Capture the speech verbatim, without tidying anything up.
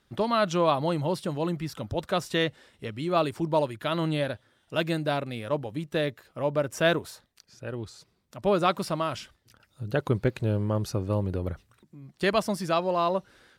Tomáčo a mojím hosťom v olympijskom podcaste je bývalý futbalový kanonier, legendárny Robo Vitek, Robert Servus. Servus. A povedz, ako sa máš? Ďakujem pekne, mám sa veľmi dobre. Teba som si zavolal,